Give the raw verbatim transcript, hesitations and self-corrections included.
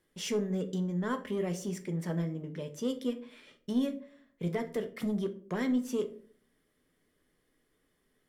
Защищенные имена при Российской национальной библиотеке и редактор книги памяти